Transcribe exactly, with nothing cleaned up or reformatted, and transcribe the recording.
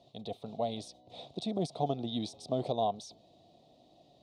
in different ways. The two most commonly used smoke alarms.